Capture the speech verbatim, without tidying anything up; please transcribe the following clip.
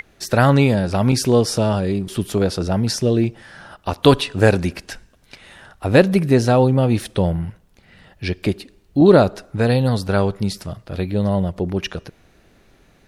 strany a zamyslel sa, hej, sudcovia sa zamysleli a toť verdikt. A verdikt je zaujímavý v tom, že keď Úrad verejného zdravotníctva, tá regionálna pobočka,